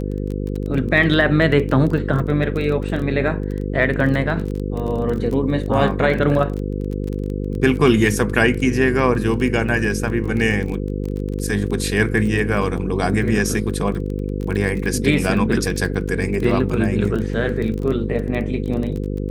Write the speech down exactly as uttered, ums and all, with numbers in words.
पेंड lab में देखता हूँ कि कहाँ पे मेरे को ये ऑप्शन मिलेगा ऐड करने का, और ज़रूर मैं इसको आज ट्राई करूँगा। बिल्कुल, ये सब ट्राई कीजिएगा और जो भी गाना जैसा भी बने मुझसे कुछ शेयर करिएगा, और हम लोग आगे भी ऐसे कुछ और बढ़िया इंटरेस्टिंग गानों पे चर्चा करते रहेंगे जो आप बनाएंगे। बिल्कुल सर, बिल्कुल, डेफिनेटली, क्यों नहीं।